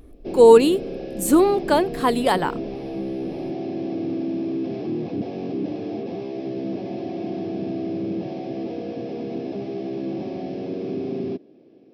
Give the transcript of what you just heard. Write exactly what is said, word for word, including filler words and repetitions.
कोळी झुमकन खाली आला.